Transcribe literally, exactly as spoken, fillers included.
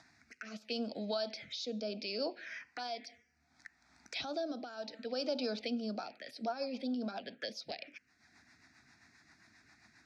asking what should they do, but tell them about the way that you're thinking about this, why you're thinking about it this way.